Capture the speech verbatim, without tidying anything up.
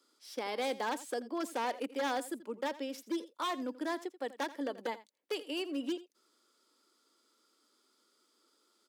शैह्रै दा सग्गोसार इतिहास बुडापेस्ट दी हर नुक्करा च परतक्ख लभदा ऐ, ते एह् मिगी